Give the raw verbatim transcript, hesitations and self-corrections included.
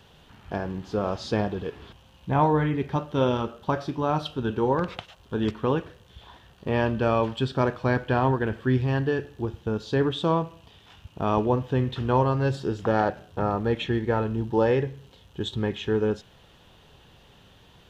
and uh, sanded it. Now we're ready to cut the plexiglass for the door, or the acrylic, and uh, we've just got to clamp down. We're going to freehand it with the saber saw. Uh, one thing to note on this is that uh, make sure you've got a new blade, just to make sure that it's